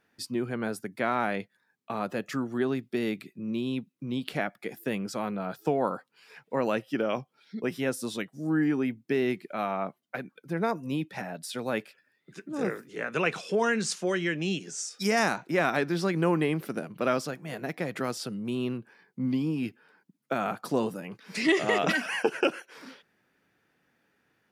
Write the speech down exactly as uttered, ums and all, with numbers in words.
knew him as the guy uh, that drew really big knee kneecap things on uh, Thor, or like, you know, like he has those like really big. Uh, I, they're not knee pads. They're like, they're, yeah, they're like horns for your knees. Yeah, yeah. I, there's like no name for them, but I was like, man, that guy draws some mean knee uh, clothing. Uh,